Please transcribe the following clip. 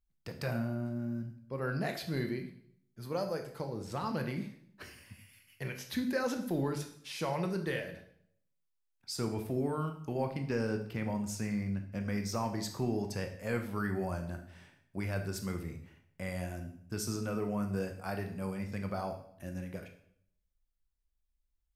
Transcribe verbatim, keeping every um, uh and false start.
Da-dun. But our next movie is what I'd like to call a zomedy, and it's two thousand four's Shaun of the Dead. So before The Walking Dead came on the scene and made zombies cool to everyone, we had this movie. And this is another one that I didn't know anything about, and then it got